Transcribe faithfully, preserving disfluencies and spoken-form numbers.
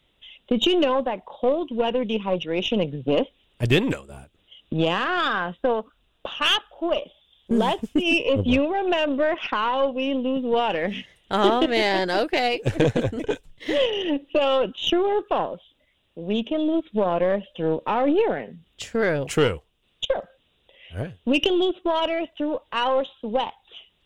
Did you know that cold weather dehydration exists? I didn't know that. Yeah. So pop quiz. Let's see if you remember how we lose water. Oh, man. Okay. So true or false? We can lose water through our urine. True. True. True. All right. We can lose water through our sweat.